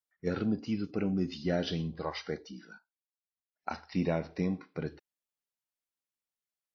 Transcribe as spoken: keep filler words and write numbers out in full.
é remetido para uma viagem introspectiva. Há que tirar tempo para